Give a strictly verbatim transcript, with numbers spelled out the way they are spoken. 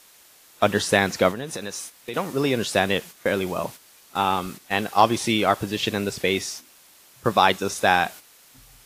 understands governance, and it's, they don't really understand it fairly well. Um, and obviously our position in the space provides us that